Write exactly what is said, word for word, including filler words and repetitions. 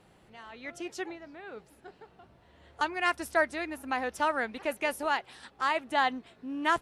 Now you're teaching me the moves. I'm going to have to start doing this in my hotel room because guess what? I've done nothing.